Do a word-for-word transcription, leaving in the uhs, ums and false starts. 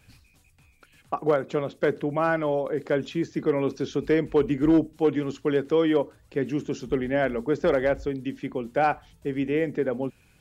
Ma guarda, c'è un aspetto umano e calcistico nello stesso tempo, di gruppo, di uno spogliatoio, che è giusto sottolinearlo. Questo è un ragazzo in difficoltà evidente da molto